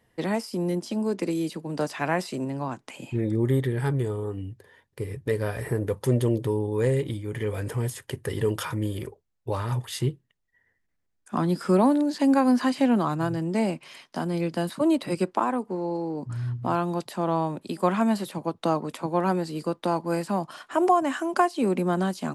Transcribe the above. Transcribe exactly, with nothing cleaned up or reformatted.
할 수 있는 친구들이 조금 더 잘할 수 있는 것 같아. 그 요리를 하면 이렇게 내가 한 몇 분 정도에 이 요리를 완성할 수 있겠다 이런 감이 와, 혹시? 아니, 그런 생각은 사실은 안 음, 하는데 나는 일단 손이 되게 빠르고 음, 말한 것처럼 이걸 하면서 저것도 하고 저걸 하면서 이것도 하고 해서 한 번에 한 가지 요리만 하지